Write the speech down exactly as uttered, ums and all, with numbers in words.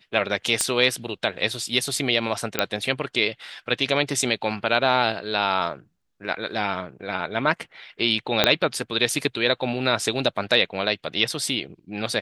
La verdad que eso es brutal. Eso, sí- y eso sí me llama bastante la atención porque prácticamente si me comprara la, la, la, la, la- la Mac y con el iPad se podría decir que tuviera como una segunda pantalla con el iPad. Y eso sí, no sé,